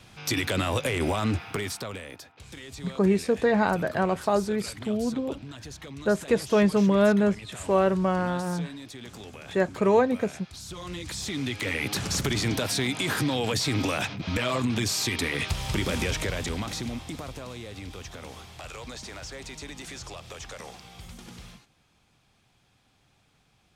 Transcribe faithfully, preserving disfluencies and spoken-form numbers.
Телеканал эй один представляет. Corrija se eu estou errada. Ela faz o estudo das questões humanas de forma diacrônica. Assim. Sonic Syndicate с презентацией их нового сингла Burn This City при поддержке Радио Максимум и портала и один точка ру. Подробности на сайте теледефис клаб точка ру.